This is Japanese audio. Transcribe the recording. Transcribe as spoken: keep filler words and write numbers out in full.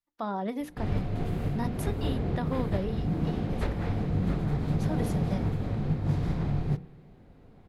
ぱあれですかね。夏に行った方がいい、いいんですかね。そうですよね。